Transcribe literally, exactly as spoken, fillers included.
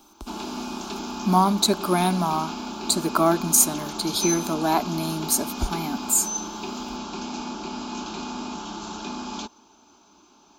Mom took Grandma to the garden center to hear the Latin names of plants.